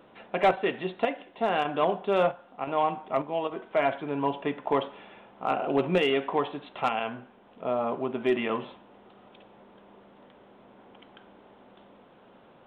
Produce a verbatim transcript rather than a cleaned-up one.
like I said, just take your time. Don't, uh, I know I'm, I'm going a little bit faster than most people, of course. Uh, with me, of course, it's time uh, with the videos.